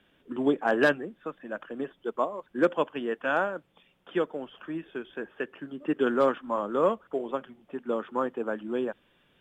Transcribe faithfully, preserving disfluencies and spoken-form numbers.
loué à l'année. Ça, c'est la prémisse de base. Le propriétaire qui a construit ce, ce, cette unité de logement-là, supposant que l'unité de logement est évaluée à